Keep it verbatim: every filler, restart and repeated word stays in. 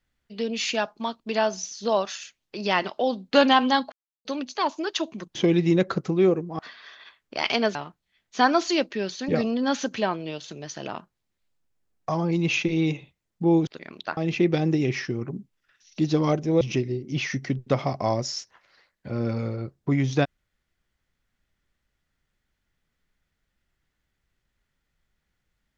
dönüş yapmak biraz zor. Yani o dönemden kurtulduğum için aslında çok mutluyum. Söylediğine katılıyorum. Yani en azından. Sen nasıl yapıyorsun? Ya Gününü nasıl planlıyorsun mesela? aynı şeyi bu Duyumda. aynı şeyi ben de yaşıyorum. Gece vardiyaları geceli, iş yükü daha az. Ee, Bu yüzden